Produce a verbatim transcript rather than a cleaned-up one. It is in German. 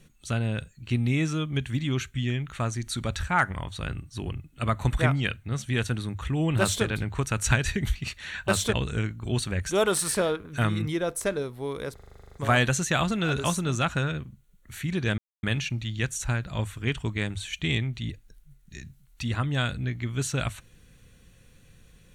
seine Genese mit Videospielen quasi zu übertragen auf seinen Sohn, aber komprimiert. Ja. Ne? Das ist wie, als wenn du so einen Klon das hast, stimmt. der dann in kurzer Zeit irgendwie das äh, groß wächst. Ja, das ist ja wie ähm, in jeder Zelle, wo erst Weil das ist ja auch so eine, auch so eine Sache, viele der Menschen, die jetzt halt auf Retro-Games stehen, die, die haben ja eine gewisse Erfahrung